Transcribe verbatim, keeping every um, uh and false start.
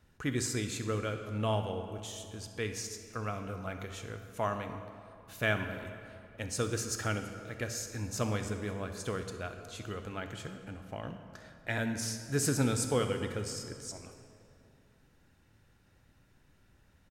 Previously, she wrote a, a novel which is based around a Lancashire farming family. And so this is kind of, I guess, in some ways, the real-life story to that. She grew up in Lancashire in a farm. And this isn't a spoiler because it's on the